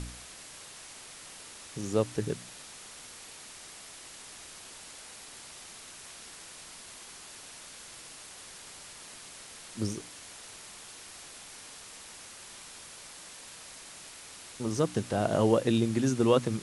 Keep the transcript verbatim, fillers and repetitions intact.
بالظبط كده. بز- بالظبط. انت هو الانجليزي دلوقتي